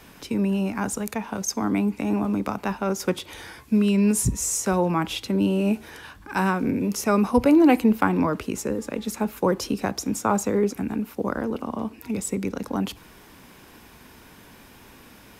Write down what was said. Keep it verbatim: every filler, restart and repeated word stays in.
to me as like a housewarming thing when we bought the house, which means so much to me. Um, so I'm hoping that I can find more pieces. I just have four teacups and saucers and then four little, I guess they'd be like lunch.